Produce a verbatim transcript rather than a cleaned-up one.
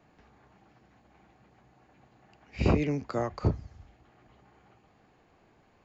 фильм как